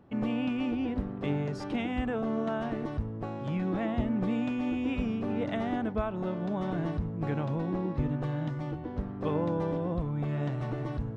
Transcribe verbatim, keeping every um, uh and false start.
Need is candlelight, you and me, and a bottle of wine. Gonna hold you tonight. Oh.